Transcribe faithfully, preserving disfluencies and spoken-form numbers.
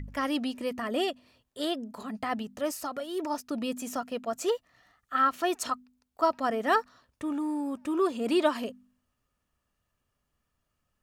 तरकारी विक्रेताले एक घन्टाभित्रै सबै वस्तु बेचिसकेपछि आफै छक्क परेर टुलुटुलु हेरिरहे।